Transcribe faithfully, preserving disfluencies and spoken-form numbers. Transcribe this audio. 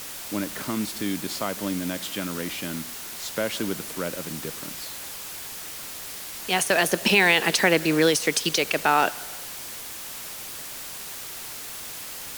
when it comes to discipling the next generation, especially with the threat of indifference? Yeah, so as a parent, I try to be really strategic about